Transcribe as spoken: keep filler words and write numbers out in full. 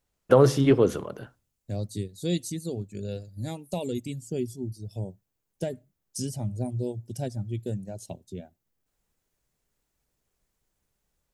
东西或什么的。了解。所以其实我觉得，好像到了一定岁数之后，在职场上都不太想去跟人家吵架。